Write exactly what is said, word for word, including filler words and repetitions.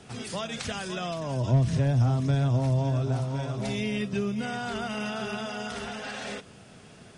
باریکلا آخه همه عالم میدونن